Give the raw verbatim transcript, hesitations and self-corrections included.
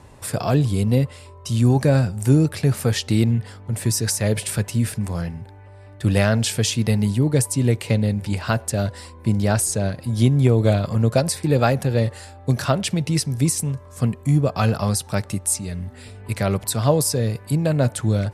Für all jene, die Yoga wirklich verstehen und für sich selbst vertiefen wollen. Du lernst verschiedene Yoga-Stile kennen wie Hatha, Vinyasa, Yin-Yoga und noch ganz viele weitere und kannst mit diesem Wissen von überall aus praktizieren. Egal ob zu Hause, in der Natur